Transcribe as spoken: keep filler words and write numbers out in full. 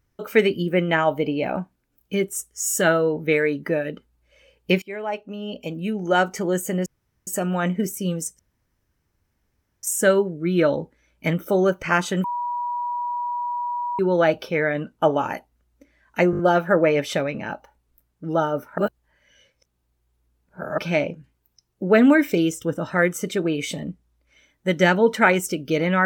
look for the Even Now video. It's so very good. If you're like me and you love to listen to someone who seems so real and full of passion, you will like Karen a lot. I love her way of showing up. Love her. Okay. When we're faced with a hard situation, the devil tries to get in our